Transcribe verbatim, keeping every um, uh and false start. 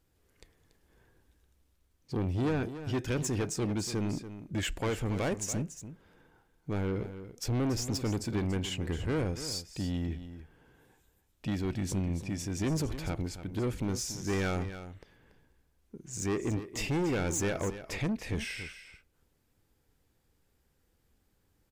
So, und hier, hier trennt sich jetzt so ein bisschen die Spreu vom Weizen, weil zumindest wenn du zu den Menschen gehörst, die, die so diesen, diese Sehnsucht haben, das Bedürfnis sehr, sehr integer, sehr authentisch